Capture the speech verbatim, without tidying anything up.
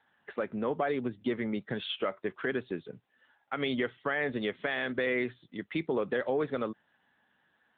It's like nobody was giving me constructive criticism. I mean, your friends and your fan base, your people, are they're always going to